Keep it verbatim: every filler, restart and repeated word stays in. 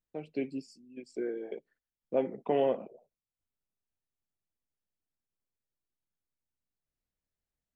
Ça, je te dis, si c'est la- comment,